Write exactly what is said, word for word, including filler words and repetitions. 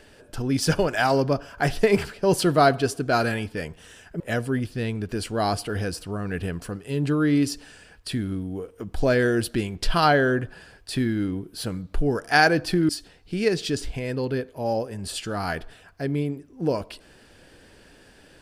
Tolisso and Alaba, I think he'll survive just about anything. I mean, everything that this roster has thrown at him, from injuries to players being tired to some poor attitudes, he has just handled it all in stride. I mean, look,